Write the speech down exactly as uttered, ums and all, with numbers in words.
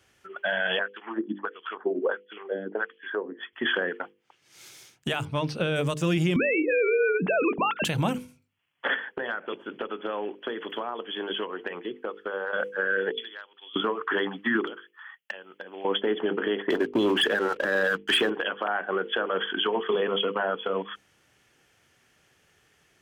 Uh, ja, toen voelde ik iets met dat gevoel. En toen, uh, toen heb ik er zelf iets geschreven. Ja, want uh, wat wil je hiermee, uh, zeg maar? Nou ja, dat, dat het wel twee voor twaalf is in de zorg, denk ik. Dat we uh, ieder jaar wordt onze zorgpremie duurder. En, en we horen steeds meer berichten in het nieuws. En uh, patiënten ervaren het zelf, zorgverleners ervaren het zelf.